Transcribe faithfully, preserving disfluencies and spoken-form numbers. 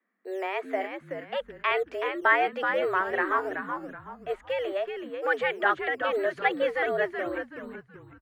میں سر ایک anti biotic کی مانگ رہا ہوں. اس کے لیے مجھے ڈاکٹر کے نسخے کی ضرورت ہے.